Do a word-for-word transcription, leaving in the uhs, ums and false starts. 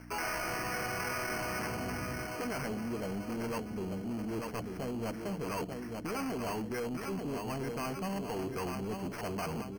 真係二零二六年二月十四日星期六，而家係由楊先生為大家報道呢一條新聞。